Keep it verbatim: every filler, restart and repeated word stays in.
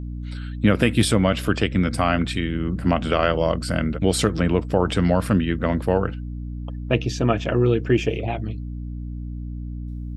You know, thank you so much for taking the time to come out to Dialogues, and we'll certainly look forward to more from you going forward. Thank you so much. I really appreciate you having me.